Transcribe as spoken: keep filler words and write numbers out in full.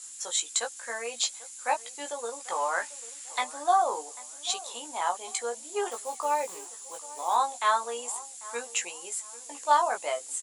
So she took courage, crept through the little door, and lo, she came out into a beautiful garden with long alleys, fruit trees, and flower beds.